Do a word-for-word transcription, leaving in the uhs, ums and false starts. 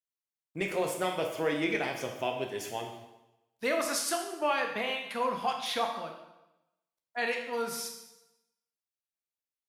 Nicholas, number three, you're going to have some fun with this one. There was a song by a band called Hot Chocolate, and it was